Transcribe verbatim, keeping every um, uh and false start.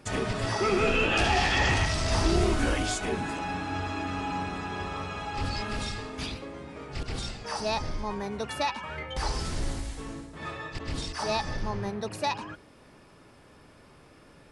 害してる。ぜ、もうめんどくせ。ぜ、もうめんどくせ。